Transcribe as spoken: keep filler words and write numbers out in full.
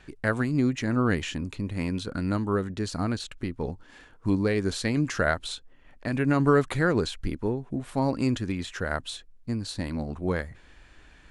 Every new generation contains a number of dishonest people who lay the same traps and a number of careless people who fall into these traps in the same old way.